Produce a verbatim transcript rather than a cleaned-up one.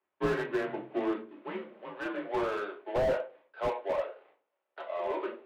Brandon Graham, of course. We, we really were blessed health-wise. Absolutely. Um,